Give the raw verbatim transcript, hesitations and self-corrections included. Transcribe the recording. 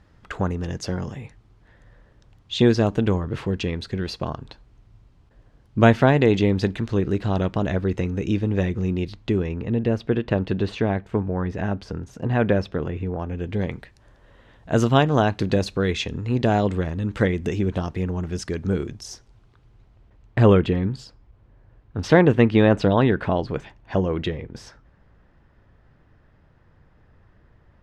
twenty minutes early. She was out the door before James could respond. By Friday, James had completely caught up on everything that even vaguely needed doing in a desperate attempt to distract from Maury's absence and how desperately he wanted a drink. As a final act of desperation, he dialed Ren and prayed that he would not be in one of his good moods. "Hello, James." "I'm starting to think you answer all your calls with, 'Hello, James.'"